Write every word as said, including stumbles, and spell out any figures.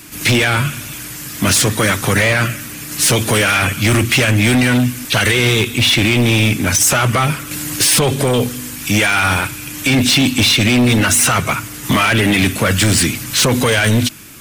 Pia masoko ya Korea, soko ya European Union tarehe ishirini na saba, soko ya nchi ishirini na saba mahali nilikuwa juzi, soko ya nchi